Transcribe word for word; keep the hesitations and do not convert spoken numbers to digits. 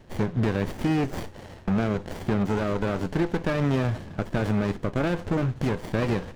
берасціць. Нават ён задаў адразу тры пытання, адкажам на іх па парадку. Першы, Олег,